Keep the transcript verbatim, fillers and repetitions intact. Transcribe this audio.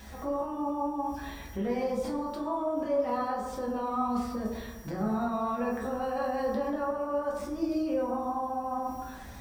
Laissons tomber la semence dans le creux de nos sillons.